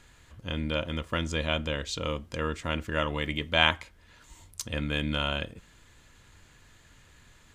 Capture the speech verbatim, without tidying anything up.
and uh, and the friends they had there. So they were trying to figure out a way to get back, and then uh,